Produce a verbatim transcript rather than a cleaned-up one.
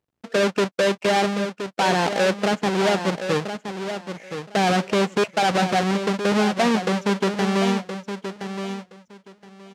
creo que puede quedar mucho para otra salida porque la verdad que sí, para pasar un tiempo juntas, entonces yo también